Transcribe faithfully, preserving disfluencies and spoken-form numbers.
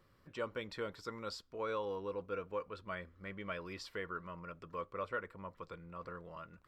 jumping to it because I'm going to spoil a little bit of what was my maybe my least favorite moment of the book, but I'll try to come up with another one.